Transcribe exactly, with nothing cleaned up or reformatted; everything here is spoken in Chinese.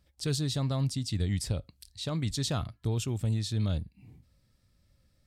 这是相当积极的预测。相比之下，多数分析师们